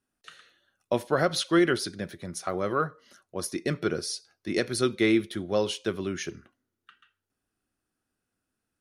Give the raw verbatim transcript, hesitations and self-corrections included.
Of perhaps greater significance, however, was the impetus the episode gave to Welsh devolution.